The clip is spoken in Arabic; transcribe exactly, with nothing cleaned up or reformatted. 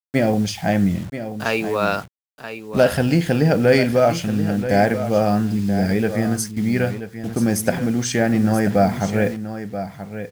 او مش حامي يعني. أو مش ايوه حامي. ايوه لا خليه خليها قليل بقى، عشان انت عارف بقى عندي العيله فيها ناس كبيره ممكن ما يستحملوش يعني ان هو يبقى حراق.